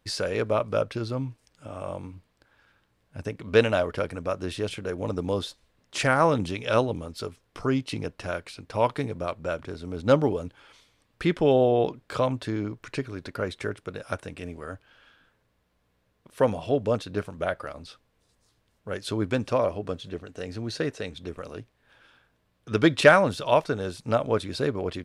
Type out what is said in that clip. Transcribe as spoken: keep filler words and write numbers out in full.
say about baptism. Um, I think Ben and I were talking about this yesterday. One of the most challenging elements of preaching a text and talking about baptism is, number one, people come to, particularly to Christ Church, but I think anywhere, from a whole bunch of different backgrounds, right? So we've been taught a whole bunch of different things, and we say things differently. The big challenge often is not what you say, but what you